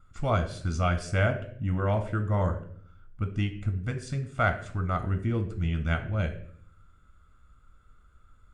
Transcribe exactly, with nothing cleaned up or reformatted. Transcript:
Twice, as I sat, you were off your guard, but the convincing facts were not revealed to me in that way.